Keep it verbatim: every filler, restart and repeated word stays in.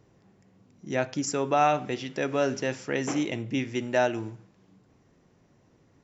Yaki Soba Vegetable Jalfrezi and Beef Vindaloo